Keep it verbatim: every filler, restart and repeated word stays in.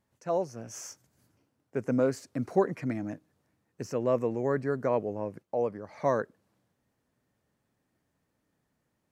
tells us that the most important commandment is to love the Lord your God with all of your heart,